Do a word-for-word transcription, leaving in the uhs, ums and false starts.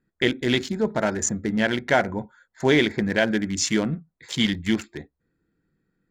El elegido para desempeñar el cargo fue el general de división Gil Yuste.